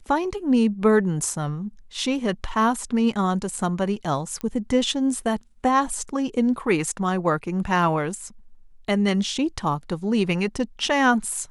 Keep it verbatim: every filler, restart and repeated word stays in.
Finding me burdensome, she had passed me on to somebody else with additions that vastly increased my working powers. And then she talked of leaving it to chance.